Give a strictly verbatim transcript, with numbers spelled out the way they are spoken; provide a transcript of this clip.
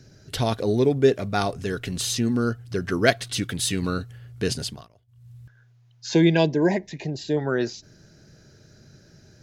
talk a little bit about their consumer, their direct-to-consumer business model. So, you know, direct-to-consumer is